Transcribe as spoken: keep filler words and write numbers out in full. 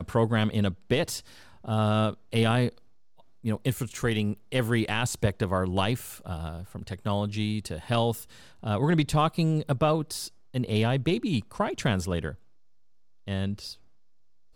program in a bit. Uh, A I, you know, infiltrating every aspect of our life, uh, from technology to health. Uh, we're going to be talking about an A I baby cry translator. And